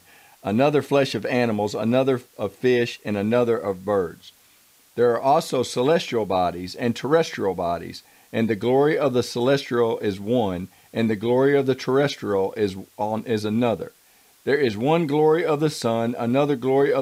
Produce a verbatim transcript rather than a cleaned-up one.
another flesh of animals, another of fish, and another of birds. There are also celestial bodies and terrestrial bodies, and the glory of the celestial is one, and the glory of the terrestrial is on is another. There is one glory of the sun, another glory of